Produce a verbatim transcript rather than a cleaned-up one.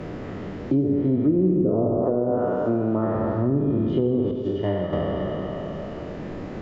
If you read the author, you might need to change the channel.